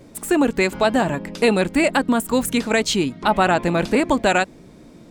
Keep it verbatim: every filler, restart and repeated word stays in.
С эм эр тэ в подарок. эм эр тэ от московских врачей. Аппарат эм эр тэ полтора.